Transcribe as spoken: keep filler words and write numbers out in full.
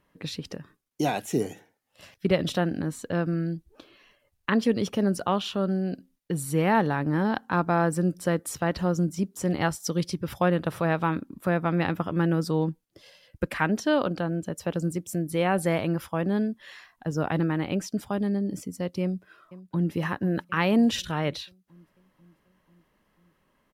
Geschichte. Ja, erzähl. Wie der entstanden ist. Ähm, Antje und ich kennen uns auch schon sehr lange, aber sind seit zweitausendsiebzehn erst so richtig befreundet. Vorher waren, vorher waren wir einfach immer nur so Bekannte und dann seit zweitausendsiebzehn sehr, sehr enge Freundinnen. Also eine meiner engsten Freundinnen ist sie seitdem. Und wir hatten einen Streit.